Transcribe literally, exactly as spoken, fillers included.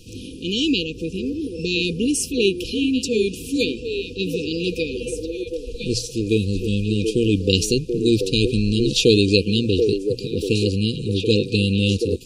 and I made up with him by a blissfully cantoed freak of Vanilla Ghost. This has been really truly busted. We've taken, I'm not sure the exact numbers, but a couple of thousand out, and we've got it down now to the